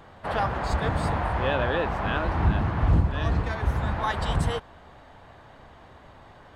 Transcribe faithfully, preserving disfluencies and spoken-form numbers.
Travel Stimson. Yeah, there is now, isn't there? I want to go through Y G T.